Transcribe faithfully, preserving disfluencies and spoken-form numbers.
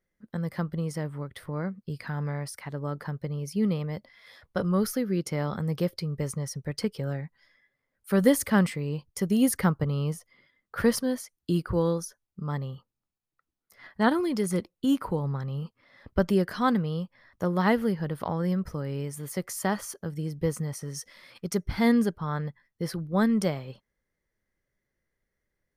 and the companies I've worked for, e-commerce, catalog companies, you name it, but mostly retail and the gifting business in particular. For this country, to these companies, Christmas equals money. Not only does it equal money, but the economy, the livelihood of all the employees, the success of these businesses, it depends upon this one day